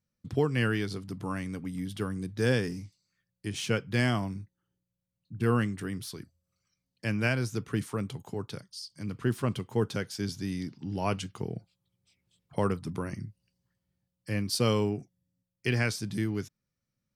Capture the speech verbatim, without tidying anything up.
important areas of the brain that we use during the day is shut down during dream sleep. And that is the prefrontal cortex. And the prefrontal cortex is the logical part of the brain. And so it has to do with